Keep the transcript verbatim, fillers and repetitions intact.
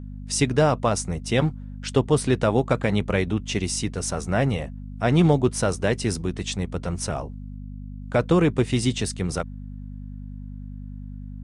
всегда опасны тем, что после того, как они пройдут через сито сознания, они могут создать избыточный потенциал, который по физическим законам